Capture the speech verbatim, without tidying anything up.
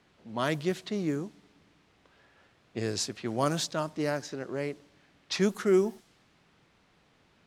My gift to you is, if you want to stop the accident rate, two crew,